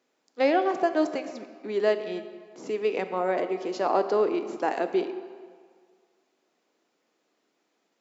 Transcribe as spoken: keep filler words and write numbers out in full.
like you know last time those things we learn in civic and moral education although it's like a bit